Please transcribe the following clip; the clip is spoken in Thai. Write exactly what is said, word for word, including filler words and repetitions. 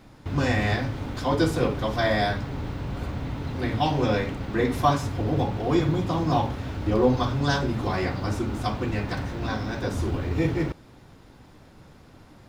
แหมเขาจะเสิร์ฟกาแฟในห้องเลยเบรคฟาสต์ผมก็บอกโอ้ยยังไม่ต้องหรอกเดี๋ยวลงมาข้างล่างดีกว่าอยากมาซึมซับบรรยากาศข้างล่างน่าจะสวย